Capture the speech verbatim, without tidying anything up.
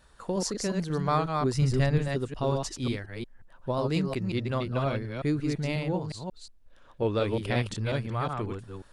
Corsica's remark was intended for the poet's ear, while Lincoln did not know who his man was, although he came to know him afterward.